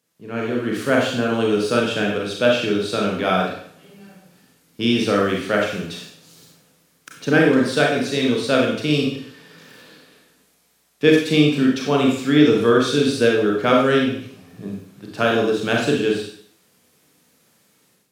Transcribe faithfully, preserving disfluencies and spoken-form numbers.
You know, you're refreshed not only with the sunshine, but especially with the Son of God. He's our refreshment. Tonight we're in Second Samuel seventeen, fifteen through twenty-three of the verses that we're covering. And the title of this message is